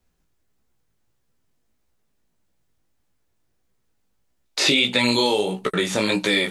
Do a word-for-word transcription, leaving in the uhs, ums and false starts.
Sí, tengo precisamente